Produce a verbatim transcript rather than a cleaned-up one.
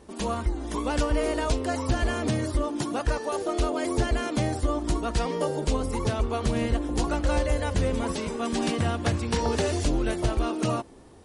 balolela ukasala menso bakakwafanga waisala menso bakambo kuposita pamwela ukangale na pema zipa mwela bati ngole tula tabakwa